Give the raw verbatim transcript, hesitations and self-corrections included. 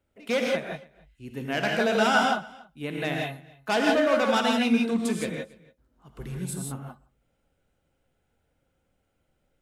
கேட்டேன். இது நடக்கலனா என்ன கள்ளனோட மனைவி தூற்றுங்க அப்படின்னு சொன்னான்.